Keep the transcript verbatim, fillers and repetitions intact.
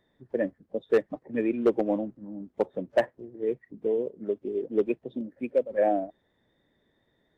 diferencia. Entonces, más que medirlo como en un, en un porcentaje de éxito, lo que lo que esto significa para